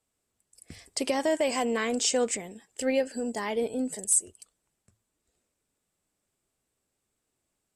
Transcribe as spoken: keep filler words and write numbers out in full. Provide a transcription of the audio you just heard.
Together they had nine children, three of whom died in infancy.